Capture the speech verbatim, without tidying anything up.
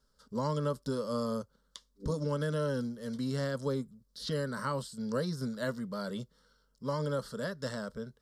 long enough to uh, put one in her and, and be halfway sharing the house and raising everybody, long enough for that to happen.